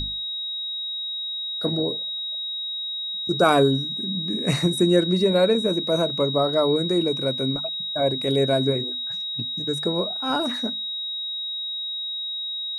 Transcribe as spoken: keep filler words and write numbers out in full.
Como total, el señor millonario se hace pasar por vagabundo y lo tratan mal, a ver que él era el dueño. Y no es como, ah,